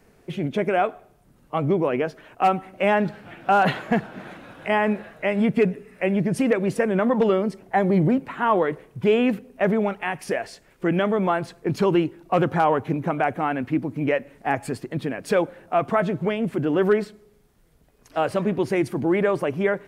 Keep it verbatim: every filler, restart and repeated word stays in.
You can check it out on Google, I guess. Um, and, uh, and, and, you could, and you can see that we sent a number of balloons, and we repowered, gave everyone access for a number of months until the other power can come back on and people can get access to internet. So uh, Project Wing for deliveries. Uh, some people say it's for burritos, like here.